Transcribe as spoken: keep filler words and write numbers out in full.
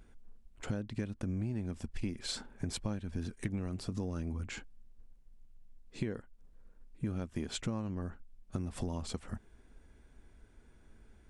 tried to get at the meaning of the piece, in spite of his ignorance of the language. Here, you have the astronomer and the philosopher.